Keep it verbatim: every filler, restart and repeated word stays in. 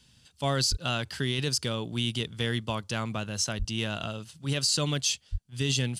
As far as uh, creatives go, we get very bogged down by this idea of we have so much vision